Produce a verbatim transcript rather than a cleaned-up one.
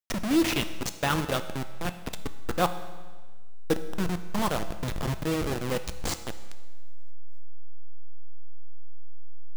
Creation is bound up in practice of production, but it can be thought of in a very less